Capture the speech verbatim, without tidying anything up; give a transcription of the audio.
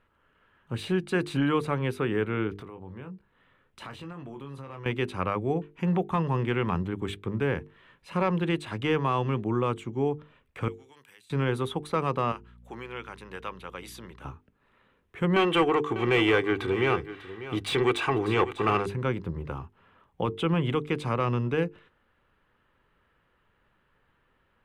실제 진료상에서 예를 들어보면 자신은 모든 사람에게 잘하고 행복한 관계를 만들고 싶은데 사람들이 자기의 마음을 몰라주고 결국은 배신을 해서 속상하다 고민을 가진 내담자가 있습니다. 표면적으로 그분의 이야기를 들으면 이 친구 참 운이 없구나 하는 생각이 듭니다. 어쩌면 이렇게 잘하는데